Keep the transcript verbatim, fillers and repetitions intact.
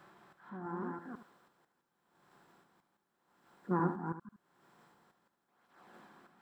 हाँ हाँ